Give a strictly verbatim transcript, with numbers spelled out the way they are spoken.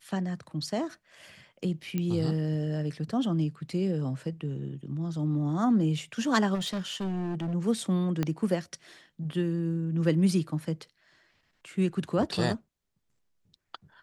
fanat de concert. Et puis, Mhm. euh, avec le temps, j'en ai écouté euh, en fait de, de moins en moins, mais je suis toujours à la recherche euh, de nouveaux sons, de découvertes, de nouvelles musiques en fait. Tu écoutes quoi, Ok. toi?